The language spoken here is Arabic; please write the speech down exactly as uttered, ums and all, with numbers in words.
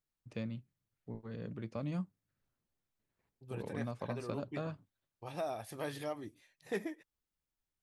تاني. وبريطانيا. بريطانيا في وقلنا الاتحاد فرنسا الاوروبي؟ لأ. ولا ما تبقاش غبي.